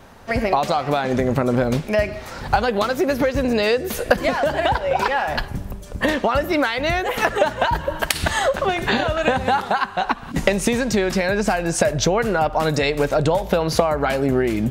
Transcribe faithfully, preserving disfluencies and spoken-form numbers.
Everything. I'll talk about anything in front of him. Like, I'm like, want to see this person's nudes? Yeah, literally, yeah. Want to see my nudes? Oh my God, literally. In season two, Tana decided to set Jordan up on a date with adult film star Riley Reid.